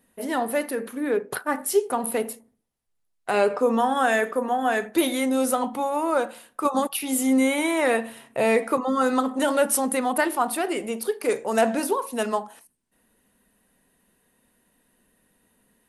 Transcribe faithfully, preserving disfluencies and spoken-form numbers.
vie en fait plus euh, pratique en fait. Euh, comment euh, comment euh, payer nos impôts, euh, comment cuisiner, euh, euh, comment euh, maintenir notre santé mentale. Enfin, tu vois, des, des trucs qu'on a besoin finalement.